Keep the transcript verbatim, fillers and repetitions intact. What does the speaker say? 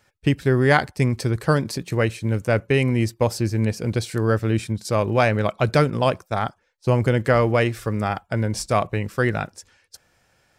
people are reacting to the current situation of there being these bosses in this industrial revolution style way and be like, I don't like that, so I'm going to go away from that and then start being freelance.